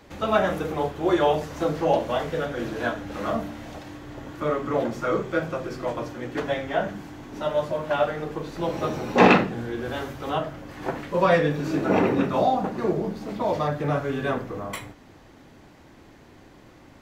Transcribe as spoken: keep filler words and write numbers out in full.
Vad händer för något då? Ja, centralbankerna höjer räntorna för att bromsa upp efter att det skapas för mycket pengar. Samma sak här inom tjugohundraåtta, centralbankerna höjer räntorna. Och vad är det för situation idag? Jo, centralbankerna höjer räntorna.